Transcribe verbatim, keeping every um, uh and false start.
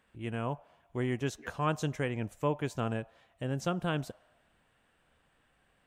you know, where you're just concentrating and focused on it. And then sometimes